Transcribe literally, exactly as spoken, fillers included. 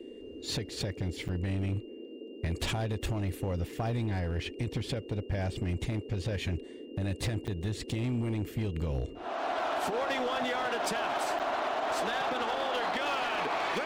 six seconds remaining, and tied at twenty-four. The Fighting Irish intercepted a pass, maintained possession, and attempted this game-winning field goal. forty-one-yard attempt. Snap and hold are good.